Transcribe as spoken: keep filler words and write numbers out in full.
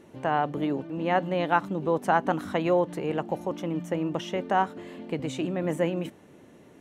הבריאות. מיד נערכנו בהוצאת הנחיות לכוחות שנמצאים בשטח, כדי שאם הם מזהים